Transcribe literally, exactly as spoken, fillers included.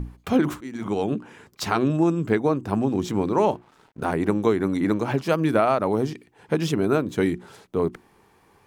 팔구일공 장문 백 원 단문 오십 원으로 나 이런 거 이런 거 이런 거 할 줄 압니다라고 해주, 해주시면은 저희 또